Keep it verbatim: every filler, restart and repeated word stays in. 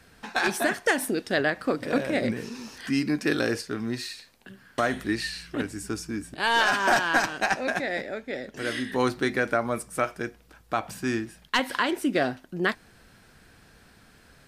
Ich sag das, Nutella, guck, okay. Ja, nee. Die Nutella ist für mich weiblich, weil sie so süß ist. Ah, okay, okay. Oder wie Boris Becker damals gesagt hat, babsüß. Als einziger nackt